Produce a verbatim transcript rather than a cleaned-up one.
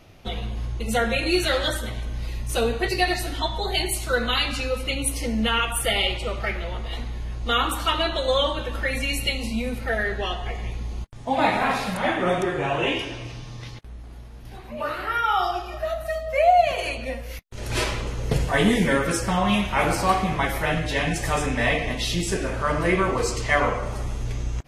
Because our babies are listening. So we put together some helpful hints to remind you of things to not say to a pregnant woman. Moms, comment below with the craziest things you've heard while pregnant. Oh my gosh, can I rub your belly? Wow, you got so big! Are you nervous, Colleen? I was talking to my friend Jen's cousin Meg, and she said that her labor was terrible.